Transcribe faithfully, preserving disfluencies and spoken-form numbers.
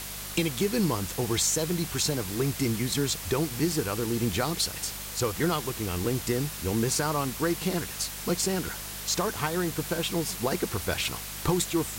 In a given month, over seventy percent of LinkedIn users don't visit other leading job sites. So if you're not looking on LinkedIn, you'll miss out on great candidates like Sandra. Start hiring professionals like a professional. Post your